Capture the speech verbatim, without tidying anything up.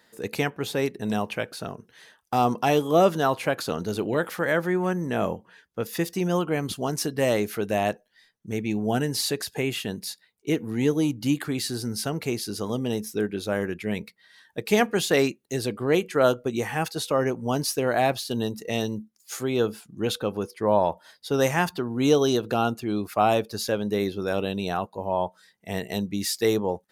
acamprosate and naltrexone. Um, I love naltrexone. Does it work for everyone? No. But fifty milligrams once a day for that, maybe one in six patients, it really decreases, in some cases, eliminates their desire to drink. Acamprosate is a great drug, but you have to start it once they're abstinent and free of risk of withdrawal. So they have to really have gone through five to seven days without any alcohol and, and be stable.